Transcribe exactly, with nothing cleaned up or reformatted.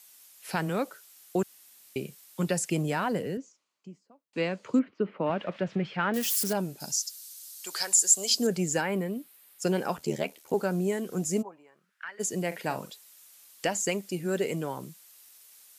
Fanuc oder und das Geniale ist, die Software prüft sofort, ob das mechanisch zusammenpasst. Du kannst es nicht nur designen, sondern auch direkt programmieren und simulieren. Alles in der Cloud. Das senkt die Hürde enorm.